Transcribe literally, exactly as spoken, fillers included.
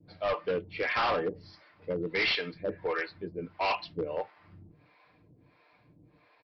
of the Chehalis Reservation's headquarters is in Oxville.